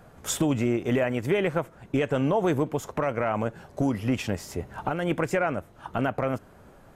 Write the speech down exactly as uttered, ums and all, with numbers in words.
В студии Леонид Велихов, и это новый выпуск программы «Культ личности». Она не про тиранов, она про